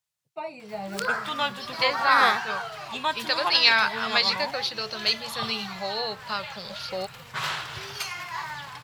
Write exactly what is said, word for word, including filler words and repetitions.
país já. já. Tudo, tudo, tudo. Exato. Então, assim, a, uma dica que eu te dou também, pensando em roupa, conforto...